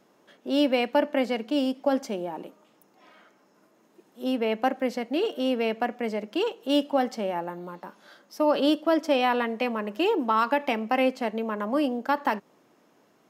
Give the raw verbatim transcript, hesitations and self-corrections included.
ఈ vapour ప్రెషర్కి equal చేయాలి. ఈ వేపర్ ప్రెషర్ని ఈ వేపర్ ప్రెషర్కి ఈక్వల్ చేయాలన్నమాట. సో ఈక్వల్ చేయాలంటే మనకి బాగా టెంపరేచర్ని మనము ఇంకా తగ్గి